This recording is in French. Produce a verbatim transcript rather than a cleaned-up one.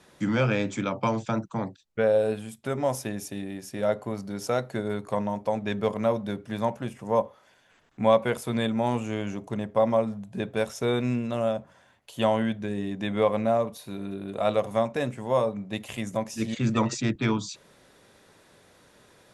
tu meurs et tu l'as pas en fin de compte. Ben, justement, c'est, c'est, c'est à cause de ça que qu'on entend des burn-out de plus en plus, tu vois. Moi, personnellement, je, je connais pas mal des personnes euh, qui ont eu des, des burn-out euh, à leur vingtaine, tu vois, des crises Des crises d'anxiété. d'anxiété aussi.